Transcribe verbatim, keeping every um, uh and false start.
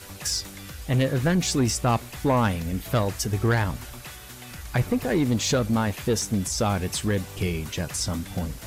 and it eventually stopped flying and fell to the ground. I think I even shoved my fist inside its rib cage at some point.